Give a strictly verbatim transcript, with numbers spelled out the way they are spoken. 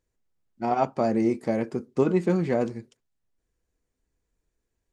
Ah, parei, cara. Tô todo enferrujado, cara.